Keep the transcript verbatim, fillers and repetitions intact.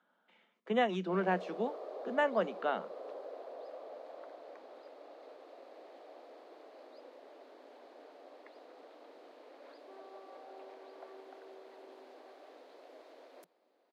그냥 이 돈을 다 주고 끝난 거니까